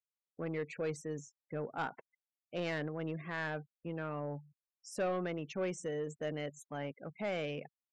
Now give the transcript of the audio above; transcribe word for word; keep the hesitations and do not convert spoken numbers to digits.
when your choices go up. And when you have, you know, so many choices, then it's like, okay,